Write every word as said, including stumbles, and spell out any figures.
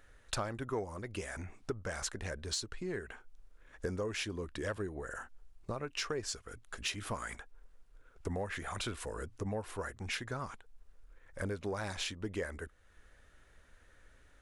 Time to go on again, the basket had disappeared, and though she looked everywhere, not a trace of it could she find. The more she hunted for it, the more frightened she got, and at last she began to